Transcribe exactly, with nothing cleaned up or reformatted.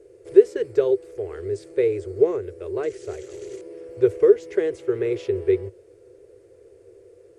This adult form is phase one of the life cycle. The first transformation begins